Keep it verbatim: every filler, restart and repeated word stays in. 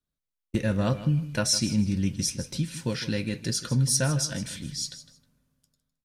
Wir erwarten, dass sie in die Legislativvorschläge des Kommissars einfließt.